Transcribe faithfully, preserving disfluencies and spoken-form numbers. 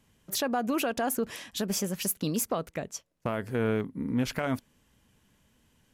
Trzeba dużo czasu, żeby się ze wszystkimi spotkać. Tak, y, mieszkałem w